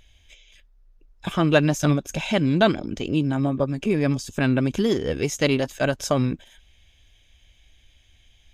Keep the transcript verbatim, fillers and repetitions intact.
handlar nästan om att det ska hända någonting innan man bara, men gud, jag måste förändra mitt liv, istället för att som